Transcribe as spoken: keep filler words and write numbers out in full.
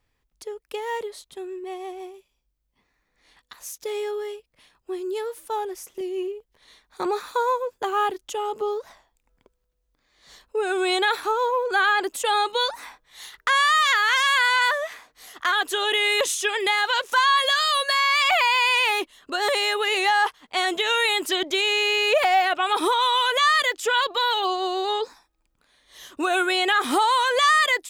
to get used to me. I stay awake when you fall asleep. I'm a whole lot of trouble. We're in a whole lot of trouble. I, I told you you should never follow me, but here we are and you're in too deep. I'm a whole lot of trouble. We're in a whole lot of